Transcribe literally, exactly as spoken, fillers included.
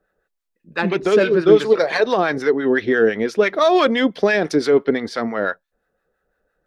That but those, those were the headlines that we were hearing. It's like, oh, a new plant is opening somewhere.